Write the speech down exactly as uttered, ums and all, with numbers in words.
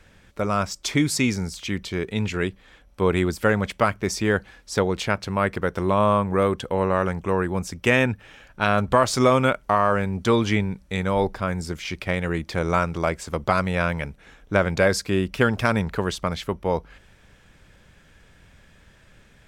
the last two seasons due to injury, but he was very much back this year. So we'll chat to Mike about the long road to All-Ireland glory once again. And Barcelona are indulging in all kinds of chicanery to land the likes of Aubameyang and Lewandowski. Kieran Canning covers Spanish football.